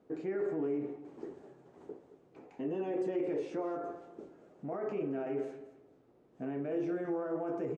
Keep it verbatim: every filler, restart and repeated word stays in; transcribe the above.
carefully, and then I take a sharp marking knife and I measure in where I want the